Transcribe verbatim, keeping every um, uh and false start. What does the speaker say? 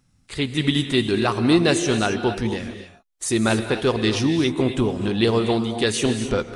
Crédibilité de l'armée nationale populaire. Ces malfaiteurs déjouent et contournent les revendications du peuple.